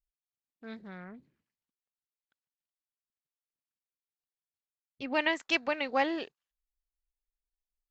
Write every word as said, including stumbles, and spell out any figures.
Ujú. Y bueno, es que, bueno, igual